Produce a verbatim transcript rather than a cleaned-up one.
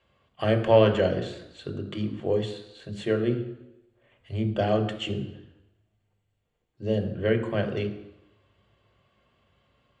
I apologize, said the deep voice sincerely, and he bowed to June. Then, very quietly,